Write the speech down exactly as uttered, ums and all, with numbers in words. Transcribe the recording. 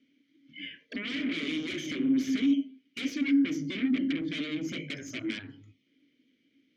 ¿Cuál de ellas se use? Es una cuestión de preferencia personal.